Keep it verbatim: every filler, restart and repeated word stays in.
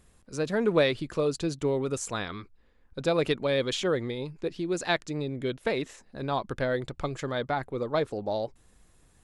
As I turned away, he closed his door with a slam, a delicate way of assuring me that he was acting in good faith and not preparing to puncture my back with a rifle ball.